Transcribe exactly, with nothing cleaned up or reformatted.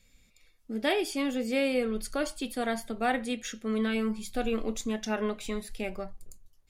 Wydaje się, że dzieje ludzkości coraz to bardziej przypominają historię ucznia czarnoksięskiego.